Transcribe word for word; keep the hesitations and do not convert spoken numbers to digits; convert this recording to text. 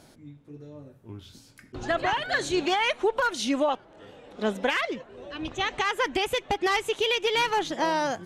и продаване. Ужас. Да бъде да живее хубав живот. Разбрали? Ами тя каза десет-петнайсет хиляди лева. А...